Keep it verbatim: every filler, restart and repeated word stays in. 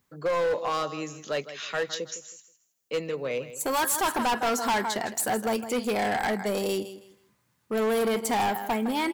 go all these like hardships in the way. So let's talk about those hardships. I'd like to hear, are they related to financial